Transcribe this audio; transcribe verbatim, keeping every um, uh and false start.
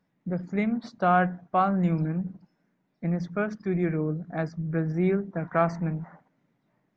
The film starred Paul Newman in his first studio role as Basil the Craftsman.